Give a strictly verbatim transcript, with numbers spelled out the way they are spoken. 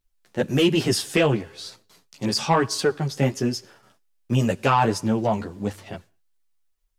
that maybe his failures and his hard circumstances mean that God is no longer with him.